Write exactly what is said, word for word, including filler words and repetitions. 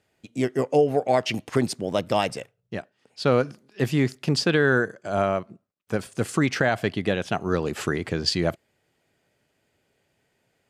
your, your overarching principle that guides it. Yeah. So if you consider uh, the, the free traffic you get, it's not really free because you have